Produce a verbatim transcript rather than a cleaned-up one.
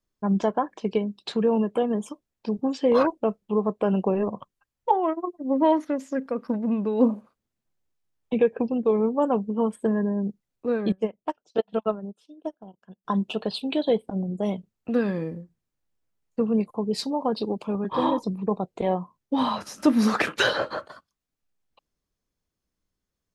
남자가 되게 두려움에 떨면서 "누구세요?" 라고 물어봤다는 거예요. 어 얼마나 무서웠었을까 그분도. 그러니까 그분도 얼마나 무서웠으면은 네. 이제 딱 집에 들어가면은 침대가 약간 안쪽에 숨겨져 있었는데 네. 그분이 거기 숨어 가지고 벌벌 떨면서 물어봤대요. 와 진짜 무서웠겠다.